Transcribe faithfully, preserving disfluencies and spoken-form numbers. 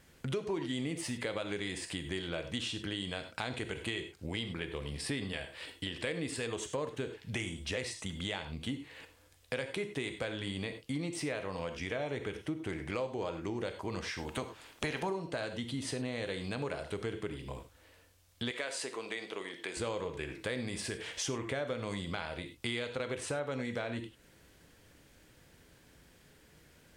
Dopo gli inizi cavallereschi della disciplina, anche perché Wimbledon insegna, il tennis è lo sport dei gesti bianchi, racchette e palline iniziarono a girare per tutto il globo allora conosciuto per volontà di chi se ne era innamorato per primo. Le casse con dentro il tesoro del tennis solcavano i mari e attraversavano i vali